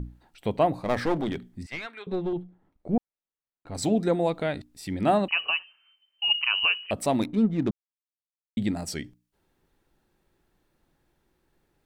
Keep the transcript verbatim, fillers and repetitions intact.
что там хорошо будет. Землю дадут, кур, козу для молока, семена от самой Индии до наций.